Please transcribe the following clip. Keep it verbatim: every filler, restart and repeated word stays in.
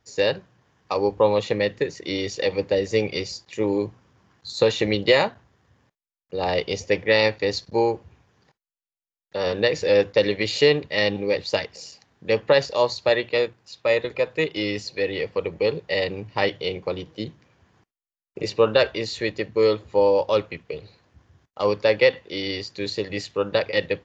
sell. Our promotion methods is advertising is through social media like Instagram, Facebook, uh, next uh, television and websites. The price of spiral, spiral cutter is very affordable and high in quality. This product is suitable for all people. Our target is to sell this product at the